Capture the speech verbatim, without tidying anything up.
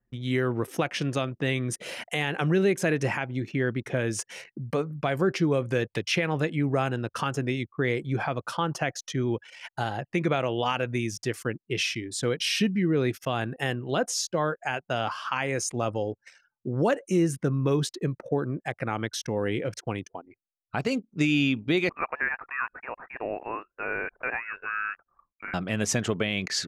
year reflections on things. And I'm really excited to have you here because b- by virtue of the, the channel that you run and the content that you create, you have a context to uh, think about a lot of these different issues. So it should be really fun. And let's start at the highest level. What is the most important economic story of twenty twenty? I think the biggest... Um, and the central banks